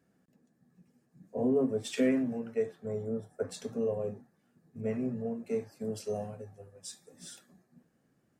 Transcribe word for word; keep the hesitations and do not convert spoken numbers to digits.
Although vegetarian mooncakes may use vegetable oil, many mooncakes use lard in their recipes.